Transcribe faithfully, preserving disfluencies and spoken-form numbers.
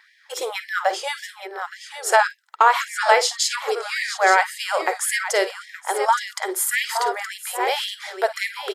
Making another human. So I have a relationship with you where I feel accepted and loved and safe to really be me, but then we